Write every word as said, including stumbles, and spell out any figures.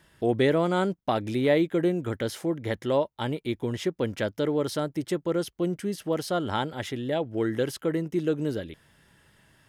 ओबेरोनान पाग्लियाईकडेन घटस्फोट घेतलो आनी एकुणशे पंच्यात्तर वर्सा तिचे परस पंचवीस वर्सां ल्हान आशिल्ल्या वोल्डर्सकडेन ती लग्न जाली.